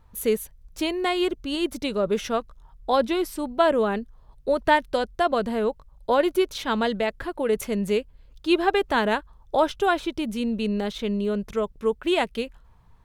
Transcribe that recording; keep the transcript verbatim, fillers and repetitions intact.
চেন্নাইয়ের পিএইচডি গবেষক অজয় সুব্বারোয়ান ও তাঁর তত্ত্বাবধায়ক অরিজিৎ সামাল ব্যাখ্যা করেছেন যে কীভাবে তাঁরা অষ্টআশিটি জিন বিন্যাসের নিয়ন্ত্রক প্রক্রিয়াকে